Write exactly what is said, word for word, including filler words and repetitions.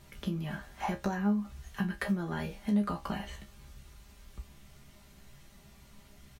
ginio heblaw am y cymylau yn y gogledd.